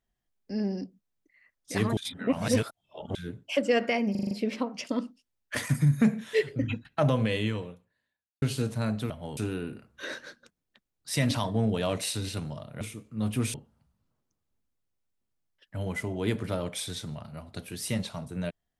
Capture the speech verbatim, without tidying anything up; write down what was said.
嗯，然后结果然后就很好吃，他就要带你去嫖娼。那倒没有，就是他就然后是现场问我要吃什么，然后说那就是然后我说我也不知道要吃什么，然后他就现场在那。